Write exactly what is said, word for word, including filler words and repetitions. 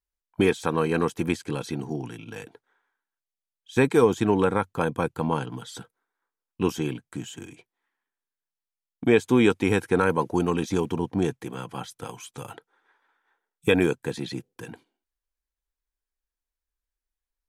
mies sanoi ja nosti viskilasin huulilleen. Sekö on sinulle rakkain paikka maailmassa? Lucille kysyi. Mies tuijotti hetken aivan kuin olisi joutunut miettimään vastaustaan. Ja nyökkäsi sitten.